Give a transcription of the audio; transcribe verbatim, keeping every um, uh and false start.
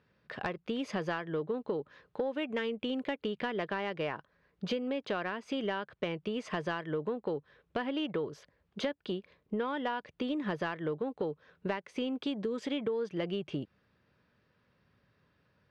अड़तीस हजार लोगों को कोविड नाइन्टीन का टीका लगाया गया, जिनमें चौरासी लाख पैंतीस हजार लोगों को पहली डोज जबकि नौ लाख तीन हजार लोगों को वैक्सीन की दूसरी डोज लगी थी।